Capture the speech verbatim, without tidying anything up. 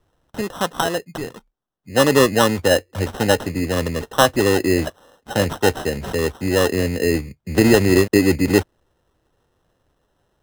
since Copilot did. One of the ones that has turned out to be one of the most popular is transcription. So if you are in a video meeting, it would be listening